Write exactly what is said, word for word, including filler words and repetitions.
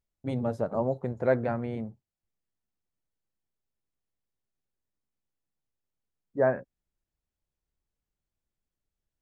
مين مثلا، او ممكن ترجع مين؟ يعني